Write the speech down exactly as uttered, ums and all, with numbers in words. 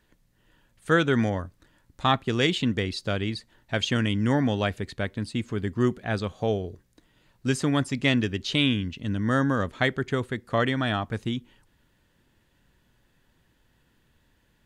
Furthermore, population-based studies have shown a normal life expectancy for the group as a whole. Listen once again to the change in the murmur of hypertrophic cardiomyopathy